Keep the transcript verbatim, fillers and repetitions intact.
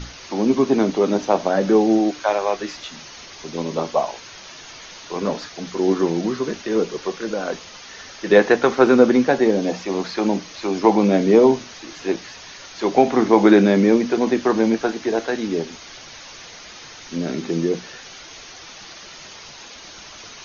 O único que não entrou nessa vibe é o cara lá da Steam, o dono da Valve. Falou, não, você comprou o jogo, o jogo é teu, é tua propriedade. E daí até estão fazendo a brincadeira, né? Se, eu, se, eu não, se o jogo não é meu, se, se, se eu compro o jogo e ele não é meu, então não tem problema em fazer pirataria. Né? Não, entendeu?